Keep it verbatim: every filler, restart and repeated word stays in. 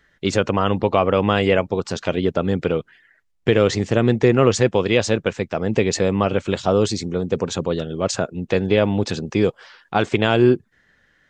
y se lo tomaban un poco a broma y era un poco chascarrillo también, pero, pero sinceramente no lo sé, podría ser perfectamente que se ven más reflejados y simplemente por eso apoyan el Barça. Tendría mucho sentido. Al final,